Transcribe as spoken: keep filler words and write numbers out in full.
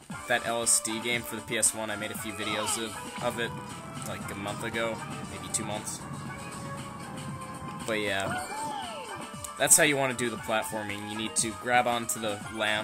that L S D game for the P S one. I made a few videos of, of it, like a month ago, maybe two months. But yeah, that's how you want to do the platforming. You need to grab onto the lamp